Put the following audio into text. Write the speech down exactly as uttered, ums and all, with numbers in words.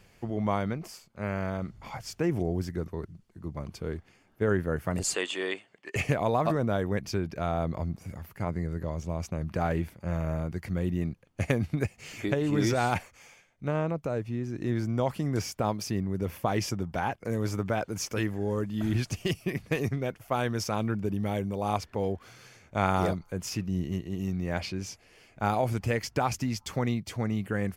moments. Um, oh, Steve Waugh was a good, a good one too. Very, very funny. S C G. I loved oh. when they went to, um, I'm, I can't think of the guy's last name, Dave, uh, the comedian. And Hugh, he was, uh, no, not Dave Hughes. He was knocking the stumps in with the face of the bat. And it was the bat that Steve Waugh had used in that famous hundred that he made in the last ball um, yep. at Sydney in, in the Ashes. Uh, off the text, Dusty's twenty twenty grand